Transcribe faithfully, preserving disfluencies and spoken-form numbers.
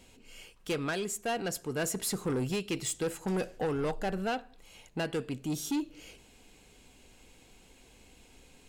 και μάλιστα να σπουδάσει ψυχολογία και της το εύχομαι ολόκαρδα να το επιτύχει.